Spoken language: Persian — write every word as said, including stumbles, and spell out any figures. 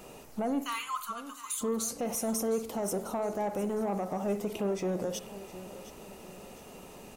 ولی در این اتاق به خصوص احساس یک تازه کار در بین رابطه‌های تکنولوژی رو داشت.